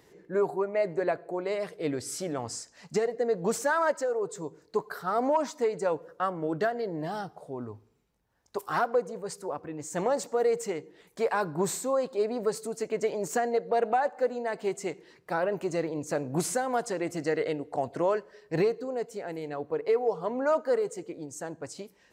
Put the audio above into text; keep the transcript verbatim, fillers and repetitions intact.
Le remède de la colère est le silence. જ્યારે તમે ગુસ્સામાં ચરો છો તો ખામોશ થઈ જાઓ, આ મોઢાને ના ખોલો. તો આ બધી વસ્તુ આપણને સમજ પડે છે કે આ ગુસ્સો એક એવી વસ્તુ છે કે જે ઇન્સાનને બરબાદ કરી નાખે છે. કારણ કે જ્યારે ઇન્સાન ગુસ્સામાં ચરે છે, જ્યારે એનું કંટ્રોલ રહેતું નથી અને એના ઉપર એવો હુમલો કરે છે કે ઇન્સાન પછી